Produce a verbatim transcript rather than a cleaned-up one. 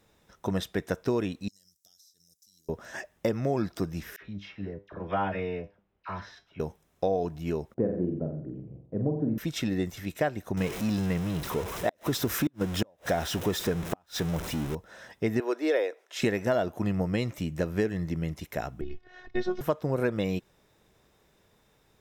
come spettatori in impasse emotivo. È molto difficile provare astio, odio per dei bambini, è molto difficile identificarli come il nemico. Eh, questo film gioca su questo impasse emotivo e devo dire ci regala alcuni momenti davvero indimenticabili. È stato fatto un remake